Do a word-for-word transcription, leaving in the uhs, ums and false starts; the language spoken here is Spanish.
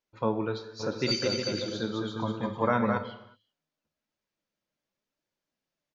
fábulas satíricas de sucesos contemporáneos.